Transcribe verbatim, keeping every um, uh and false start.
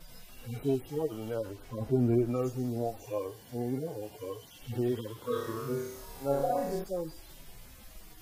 And so it's not going to know something that it knows when you want to, and when you don't want to, do it on purpose. Now, why is it so